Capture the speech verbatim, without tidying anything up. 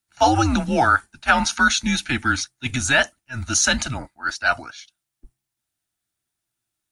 Following the war, the town's first newspapers, the "Gazette" and the "Sentinel", were established.